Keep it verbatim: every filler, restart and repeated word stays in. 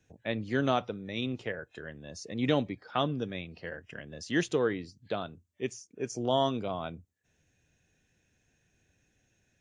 and you're not the main character in this, and you don't become the main character in this, your story's done. It's it's long gone.